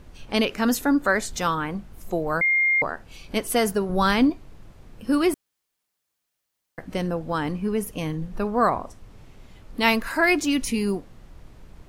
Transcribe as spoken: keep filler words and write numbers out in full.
And it comes from First John four four. It says, the one who is than the one who is in the world. Now I encourage you to